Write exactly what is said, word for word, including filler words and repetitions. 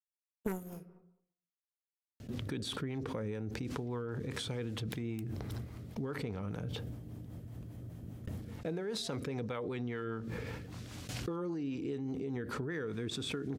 Mm-hmm. Good screenplay, and people were excited to be working on it. And there is something about when you're early in, in your career, there's a certain